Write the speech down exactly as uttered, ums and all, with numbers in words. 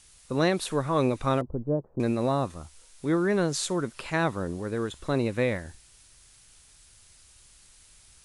The lamps were hung upon a projection in the lava. We were in a sort of cavern where there was plenty of air.